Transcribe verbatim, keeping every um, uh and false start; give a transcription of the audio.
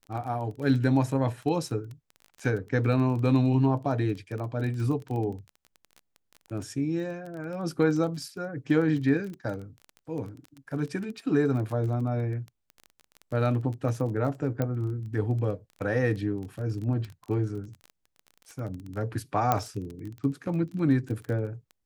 A, a- ele demonstrava força sé, quebrando, dando um murro numa parede, que era uma parede de isopor. Então, assim, é, é umas coisas abs- que hoje em dia, cara, pô, o cara tira de letra, né? Faz lá na, vai lá no computação gráfica, o cara derruba prédio, faz um monte de coisa, sabe? Vai pro espaço, e tudo fica muito bonito, né? Fica